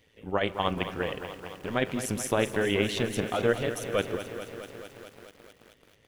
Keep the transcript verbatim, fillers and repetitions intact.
right on the grid. There might be some slight variations in other hits, but